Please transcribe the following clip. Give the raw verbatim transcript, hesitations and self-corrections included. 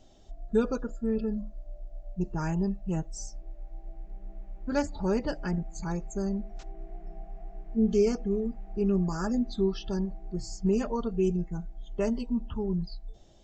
Körpergefühlen, mit deinem Herz. Du lässt heute eine Zeit sein, in der du den normalen Zustand des mehr oder weniger ständigen Tuns